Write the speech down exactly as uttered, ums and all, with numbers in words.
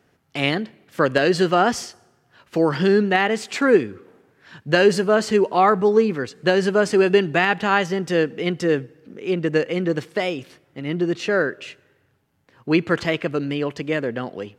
And for those of us for whom that is true, those of us who are believers, those of us who have been baptized into, into, into, the, into the faith and into the church, we partake of a meal together, don't we?